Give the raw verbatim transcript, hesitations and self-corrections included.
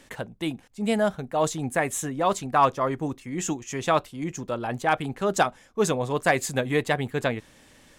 肯定。今天呢，很高兴再次邀请到教育部体育署学校体育组的蓝嘉平科长。为什么说再次呢？因为嘉平科长也